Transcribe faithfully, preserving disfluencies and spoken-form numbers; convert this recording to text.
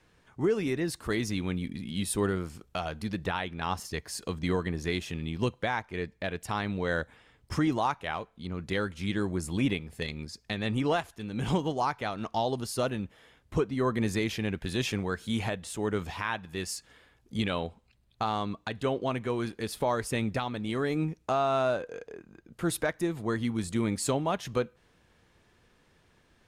Really, it is crazy when you you sort of uh, do the diagnostics of the organization and you look back at a, at a time where pre-lockout, you know, Derek Jeter was leading things, and then he left in the middle of the lockout and all of a sudden put the organization in a position where he had sort of had this, you know, um, I don't want to go as, as far as saying domineering uh, perspective where he was doing so much, but